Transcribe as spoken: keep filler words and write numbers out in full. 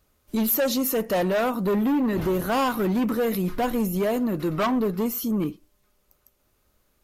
Il s'agissait alors de l'une des rares librairies parisiennes de bande dessinée.